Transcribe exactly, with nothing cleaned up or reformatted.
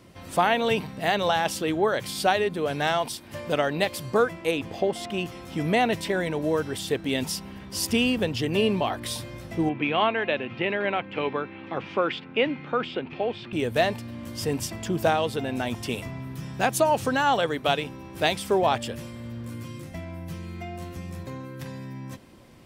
Finally and lastly, we're excited to announce that our next Bert A. Polsky Humanitarian Award recipients, Steve and Janine Marks, who will be honored at a dinner in October, our first in-person Polsky event since two thousand nineteen. That's all for now, everybody. Thanks for watching.